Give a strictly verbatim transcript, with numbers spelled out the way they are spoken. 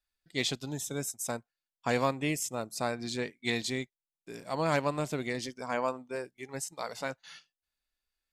yaşadığını hissedersin. Sen hayvan değilsin abi. Sadece gelecek e, ama hayvanlar tabii gelecekte hayvan da girmesin de abi. Sen